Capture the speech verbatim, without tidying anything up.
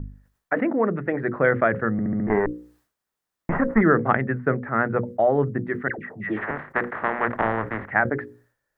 I think one of the things that clarified for me is you have to be reminded sometimes of all of the different conditions that come with all of these topics.